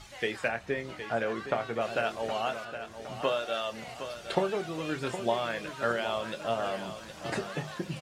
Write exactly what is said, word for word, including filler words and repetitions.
face acting. I know we've talked about that a lot, but um, Torgo delivers this line around um,